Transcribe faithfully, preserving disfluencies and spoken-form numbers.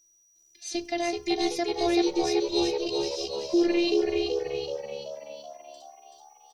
Se caracteriza por el discurrir